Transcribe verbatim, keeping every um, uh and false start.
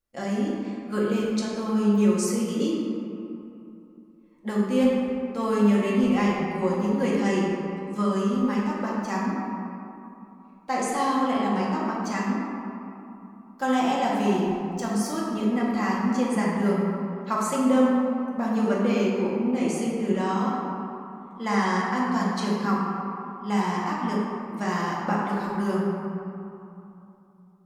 ấy gợi lên cho tôi nhiều suy nghĩ. Đầu tiên, tôi nhớ đến hình ảnh của những người thầy với mái tóc bạc trắng. Tại sao lại là mái tóc bạc trắng? Có lẽ là vì trong suốt những năm tháng trên giảng đường, học sinh đông, bao nhiêu vấn đề cũng nảy sinh từ đó. Là an toàn trường học, là áp lực và bạo lực học đường.